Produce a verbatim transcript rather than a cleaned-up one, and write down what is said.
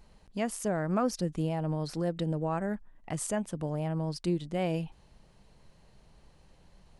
Yes, sir, most of the animals lived in the water, as sensible animals do today.